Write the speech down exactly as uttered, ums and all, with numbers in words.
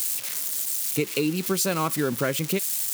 Get eighty percent off your impression kit